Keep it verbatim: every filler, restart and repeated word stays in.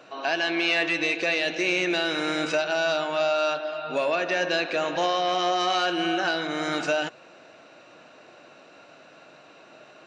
ألم يجدك يتيما فآوى ووجدك ضالا فهدى